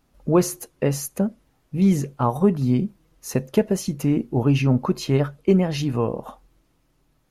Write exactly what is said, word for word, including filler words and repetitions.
Ouest-Est vise à relier cette capacité aux régions côtières énergivores.